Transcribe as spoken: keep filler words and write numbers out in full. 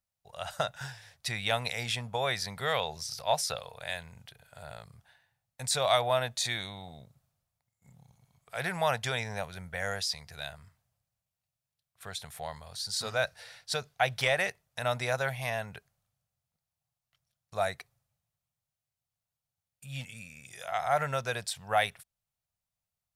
to young Asian boys and girls also. And um, and so I wanted to, I didn't want to do anything that was embarrassing to them, first and foremost. And so mm-hmm. that, so I get it. And on the other hand, like, you, I don't know that it's right